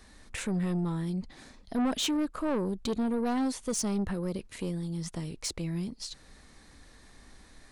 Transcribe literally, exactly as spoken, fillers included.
from her mind, and what she recalled did not arouse the same poetic feeling as they experienced.